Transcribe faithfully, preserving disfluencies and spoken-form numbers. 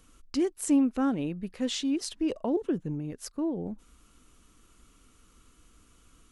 did seem funny because she used to be older than me at school.